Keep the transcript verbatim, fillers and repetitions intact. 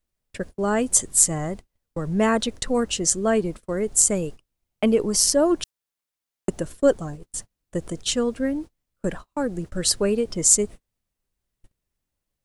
Electric lights, it said, were magic torches lighted for its sake, and it was so cheap with the footlights that the children could hardly persuade it to sit.